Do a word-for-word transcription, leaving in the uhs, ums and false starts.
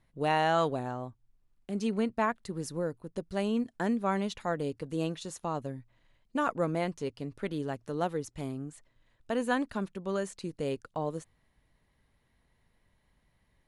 Well, well. And he went back to his work with the plain, unvarnished heartache of the anxious father, not romantic and pretty like the lover's pangs, but as uncomfortable as toothache all the